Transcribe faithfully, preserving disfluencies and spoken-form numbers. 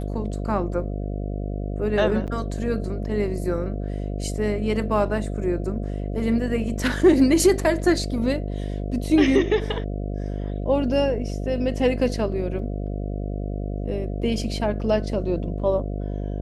koltuk aldım. Böyle önüne Evet. oturuyordum televizyonun. İşte yere bağdaş kuruyordum. Elimde de gitar Neşet Ertaş gibi bütün gün orada işte Metallica çalıyorum. Ee, değişik şarkılar çalıyordum falan.